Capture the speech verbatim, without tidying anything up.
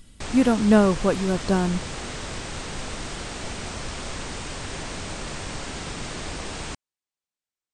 You don't know what you have done.